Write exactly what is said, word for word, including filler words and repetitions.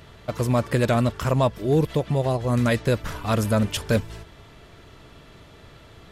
Кызматкерлер аны кармап оор токмок алганын айтып, арызданып чыкты.